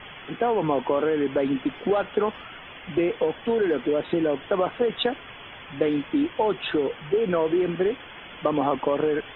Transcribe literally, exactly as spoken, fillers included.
Entonces vamos a correr el veinticuatro de octubre, lo que va a ser la octava fecha, veintiocho de noviembre, vamos a correr